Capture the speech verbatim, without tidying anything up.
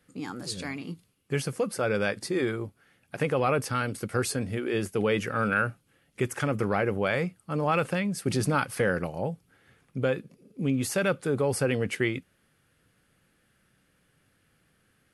me on this yeah. journey. There's a flip side of that too. I think a lot of times the person who is the wage earner gets kind of the right of way on a lot of things, which is not fair at all. But when you set up the goal setting retreat,